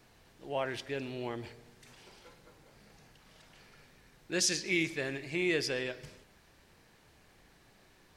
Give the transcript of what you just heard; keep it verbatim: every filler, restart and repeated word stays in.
The water's good and warm. This is Ethan. He is a